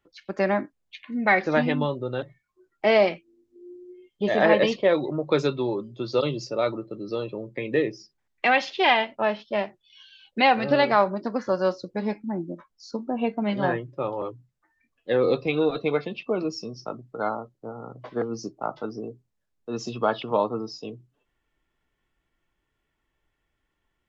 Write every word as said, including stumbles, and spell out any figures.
Tipo, tem né, tipo um Você vai barquinho. remando, né? É. E aí você vai É, acho que é alguma coisa do, dos anjos, sei lá, Gruta dos Anjos, um tem desse. Eu acho que é, eu acho que é. Meu, muito Ah, legal, muito gostoso. Eu super recomendo. Super recomendo é, lá. então, ó. Eu, eu tenho, eu tenho bastante coisa assim, sabe, pra, pra, pra visitar, fazer, fazer esses bate-voltas assim.